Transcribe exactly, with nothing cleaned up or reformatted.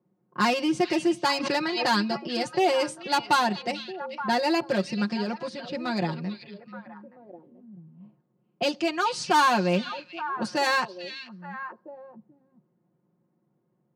Ahí dice que se está implementando y esta es la parte, dale a la próxima que yo lo puse un chin más grande. El que no sabe, o sea,